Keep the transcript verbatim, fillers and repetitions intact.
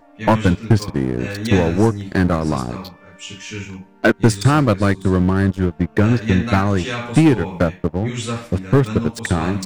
authenticity is to our work and our lives. At this time, I'd like to remind you of the Gunnison Valley Theater Festival, the first of its kind,